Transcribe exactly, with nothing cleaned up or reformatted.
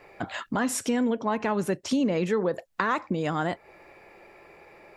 My skin looked like I was a teenager with acne on it.